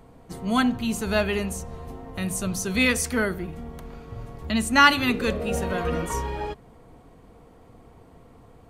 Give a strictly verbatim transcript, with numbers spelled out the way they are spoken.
One piece of evidence and some severe scurvy. And it's not even a good piece of evidence.